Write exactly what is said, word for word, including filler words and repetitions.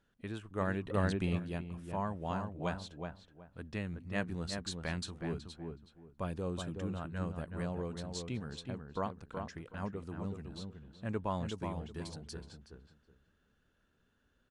It is regarded, regarded as being yet a far wild west, a dim, nebulous expanse of woods, by those who do not know that railroads and steamers have brought the country out of the wilderness and abolished the old distances.